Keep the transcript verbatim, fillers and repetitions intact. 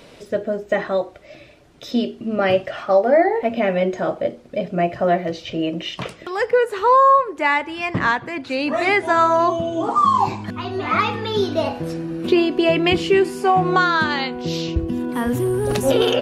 It's supposed to help keep my color. I can't even tell if, it, if my color has changed. Look who's home! Daddy and Ate J Bizzle. I, I made it. J B, I miss you so much.